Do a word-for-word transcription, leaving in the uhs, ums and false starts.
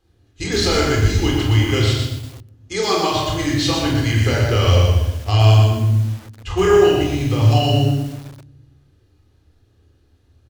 he decided that he would tweet, because Elon Musk tweeted something to the effect of, um, Twitter will be the home